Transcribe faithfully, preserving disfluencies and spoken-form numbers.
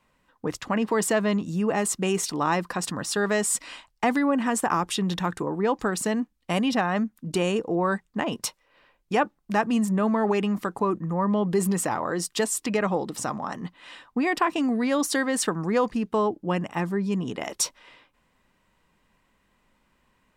With twenty-four seven U S-based live customer service, everyone has the option to talk to a real person anytime, day or night. Yep, that means no more waiting for, quote, normal business hours just to get a hold of someone. We are talking real service from real people whenever you need it.